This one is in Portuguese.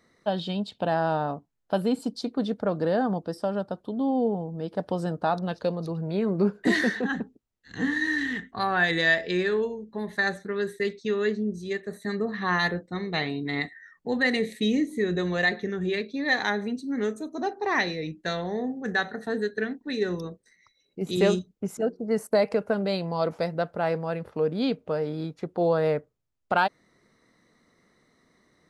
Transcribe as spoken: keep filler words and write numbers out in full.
A gente para fazer esse tipo de programa, o pessoal já está tudo meio que aposentado na cama dormindo. Olha, eu confesso para você que hoje em dia está sendo raro também, né? O benefício de eu morar aqui no Rio é que a vinte minutos eu tô da praia, então dá para fazer tranquilo. E se eu, E e se eu te disser que eu também moro perto da praia, moro em Floripa, e tipo, é praia